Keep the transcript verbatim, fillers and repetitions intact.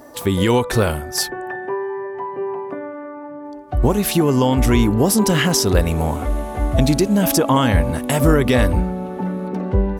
for your clothes. What if your laundry wasn't a hassle anymore and you didn't have to iron ever again?